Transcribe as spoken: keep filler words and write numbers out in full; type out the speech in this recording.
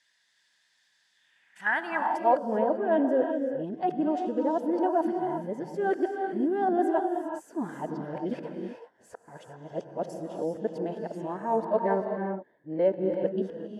Let me